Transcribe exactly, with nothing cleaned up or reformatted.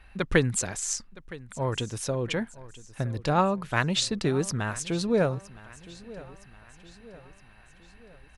"The princess," ordered the soldier, and the dog vanished to do his master's will.